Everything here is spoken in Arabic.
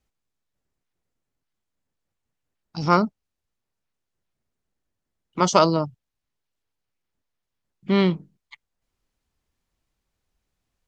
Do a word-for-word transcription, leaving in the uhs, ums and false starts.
اها. ما شاء الله. امم.